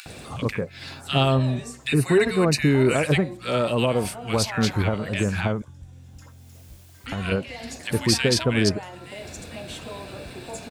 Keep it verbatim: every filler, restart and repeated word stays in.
Okay. Um, if we were to go into, I, I think uh, a lot of Westerners who haven't, again, haven't, that if we say somebody is